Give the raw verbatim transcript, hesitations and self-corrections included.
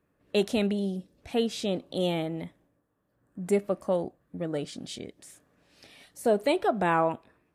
it can be patient in difficult relationships. So think about